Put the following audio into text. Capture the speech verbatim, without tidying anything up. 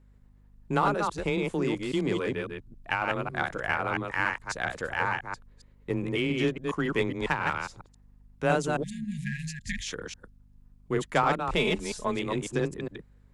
Not as painfully accumulated, atom after atom, act after act, in aged creeping past, but as a picture, which God paints on the instant